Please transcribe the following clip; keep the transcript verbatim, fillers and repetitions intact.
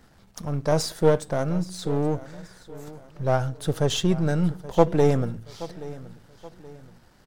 Und das führt dann zu, zu verschiedenen Problemen.